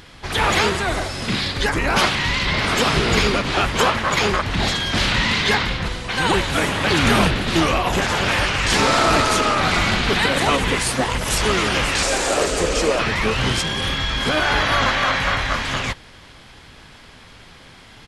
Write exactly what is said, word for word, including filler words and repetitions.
Put you out of your misery.